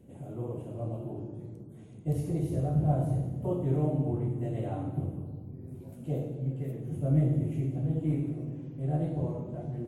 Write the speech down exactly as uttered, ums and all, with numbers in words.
E allora sapevamo tutti. E scrisse la frase "Toti romboli deleato", che Michele giustamente cita nel libro e la riporta nel